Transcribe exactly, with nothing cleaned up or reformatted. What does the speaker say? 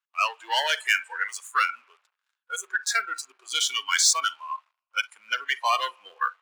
I'll do all I can for him as a friend, but as a pretender to the position of my son-in-law, that can never be thought of more.